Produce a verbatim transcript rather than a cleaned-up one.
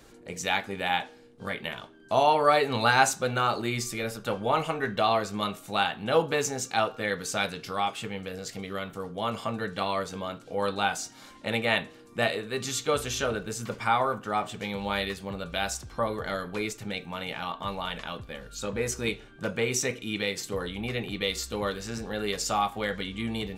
exactly that right now. All right, and last but not least, to get us up to one hundred dollars a month flat, no business out there besides a drop shipping business can be run for one hundred dollars a month or less. And again, that, that just goes to show that this is the power of drop shipping and why it is one of the best program or ways to make money out, online out there. So basically, the basic eBay store. You need an eBay store. This isn't really a software, but you do need an